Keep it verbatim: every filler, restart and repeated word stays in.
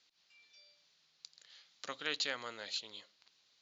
проклятие монахини